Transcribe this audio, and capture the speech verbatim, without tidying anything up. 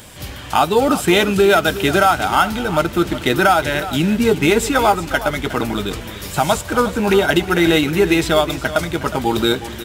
அதோடு சேர்ந்து அதற்கு எதிராக ஆங்கில மருத்துவத்திற்கு எதிராக இந்திய தேசியவாதம் கட்டமைக்கப்படும் பொழுது, சமஸ்கிருதத்தினுடைய அடிப்படையிலே இந்திய தேசியவாதம் கட்டமைக்கப்பட்ட பொழுது